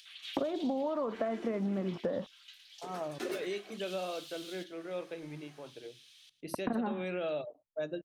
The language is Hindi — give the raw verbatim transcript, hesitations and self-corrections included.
वही बोर होता है ट्रेडमिल पे। हाँ मतलब एक ही जगह चल रहे हो चल रहे हो और कहीं भी नहीं पहुंच रहे हो। इससे अच्छा हाँ। तो फिर पैदल